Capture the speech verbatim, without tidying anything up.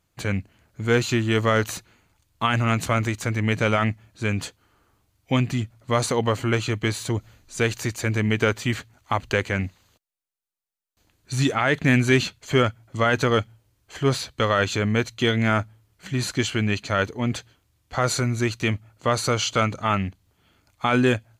welche jeweils hundertzwanzig Zentimeter lang sind und die Wasseroberfläche bis zu sechzig Zentimeter tief abdecken. Sie eignen sich für weitere Flussbereiche mit geringer Fließgeschwindigkeit und passen sich dem Wasserstand an. Alle